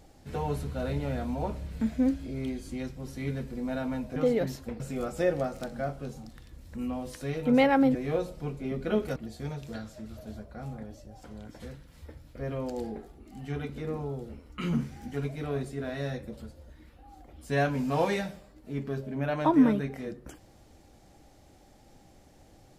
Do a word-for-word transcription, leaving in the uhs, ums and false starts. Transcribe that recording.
Todo su cariño y amor. Uh-huh. Y si es posible, primeramente Dios, Dios. Pues, si va a ser, va hasta acá, pues no sé. No primeramente sé, Dios, porque yo creo que las lesiones, pues así lo estoy sacando, a ver si así va a ser. Pero yo le quiero, yo le quiero decir a ella de que pues sea mi novia y pues primeramente oh Dios, de que